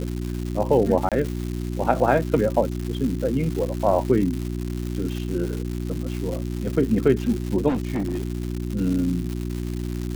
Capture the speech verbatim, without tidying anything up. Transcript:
然后我还我还我还特别好奇，就是你在英国的话会就是怎么说，你会你会主主动去嗯